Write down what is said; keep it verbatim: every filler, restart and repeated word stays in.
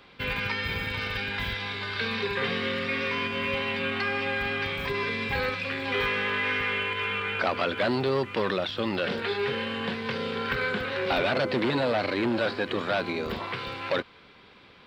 Cabalgando por las ondas. Agárrate bien a las riendas de tu radio.